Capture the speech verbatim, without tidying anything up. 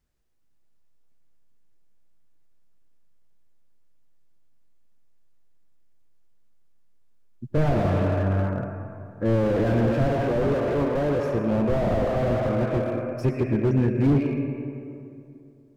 فعلا. آه، يعني مش عارف اقول لك ايه والله، بس الموضوع فعلا خلاني في سكه البيزنس دي.